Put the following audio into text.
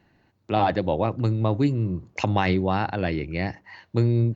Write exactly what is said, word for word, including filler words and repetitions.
เราอาจจะบอกว่ามึงมาวิ่งทำไมวะอะไรอย่างเงี้ยมึง